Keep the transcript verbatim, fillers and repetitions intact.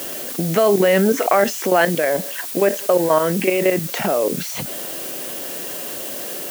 The limbs are slender with elongated toes.